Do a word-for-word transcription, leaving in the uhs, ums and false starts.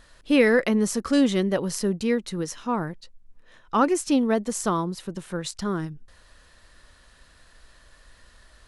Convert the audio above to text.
Here, in the seclusion that was so dear to his heart, Augustine read the Psalms for the first time.